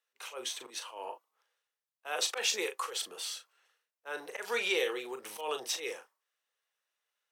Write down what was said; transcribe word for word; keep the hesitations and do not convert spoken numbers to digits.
close to his heart, uh, especially at Christmas. And every year he would volunteer.